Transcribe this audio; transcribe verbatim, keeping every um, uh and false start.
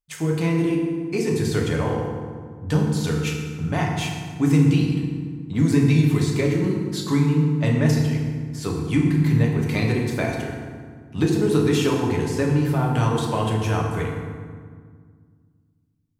For a candidate isn't to search at all. Don't search, match with Indeed. Use Indeed for scheduling, screening, and messaging so you can connect with candidates faster. Listeners of this show will get a seventy-five dollars sponsored job credit.